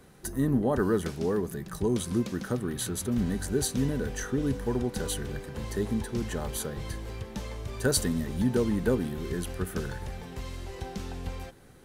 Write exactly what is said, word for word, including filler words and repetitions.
In water reservoir with a closed-loop recovery system makes this unit a truly portable tester that can be taken to a job site. Testing at U W W is preferred.